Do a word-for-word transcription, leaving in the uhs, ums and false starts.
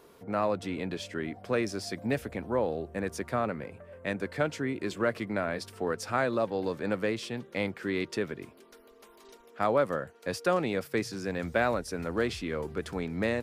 Technology industry plays a significant role in its economy, and the country is recognized for its high level of innovation and creativity. However, Estonia faces an imbalance in the ratio between men